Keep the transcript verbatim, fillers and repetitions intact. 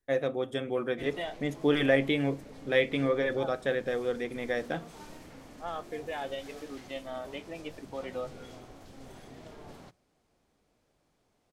ऐसा बहुत जन बोल रहे थे। मीन्स पूरी लाइटिंग लाइटिंग वगैरह बहुत अच्छा रहता है उधर देखने का ऐसा। हाँ फिर से आ जाएंगे, फिर उज्जैन देख लेंगे, फिर कॉरिडोर।